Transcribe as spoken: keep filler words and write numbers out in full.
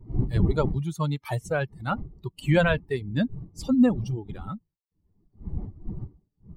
네, 우리가 우주선이 발사할 때나 또 귀환할 때 입는 선내 우주복이랑